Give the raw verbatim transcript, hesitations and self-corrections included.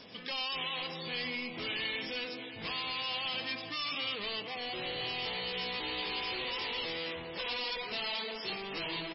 God sing praises, God is ruler of all.